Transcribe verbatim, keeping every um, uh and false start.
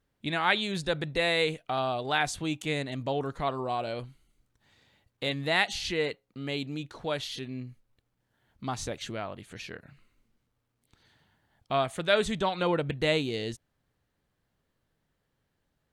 You know, I used a bidet uh, last weekend in Boulder, Colorado, and that shit made me question my sexuality for sure. Uh, for those who don't know what a bidet is,